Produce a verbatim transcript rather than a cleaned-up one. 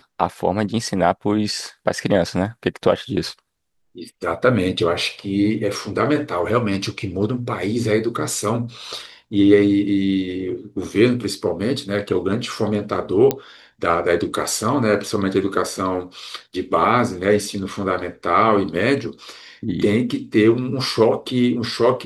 a forma de ensinar para as crianças, né? O que que tu acha disso? Exatamente, eu acho que é fundamental. Realmente, o que muda um país é a educação. E, e- e o governo, principalmente, né, que é o grande fomentador da, da educação, né, principalmente a educação de base, né, ensino fundamental e médio, E tem que ter um, um choque, um choque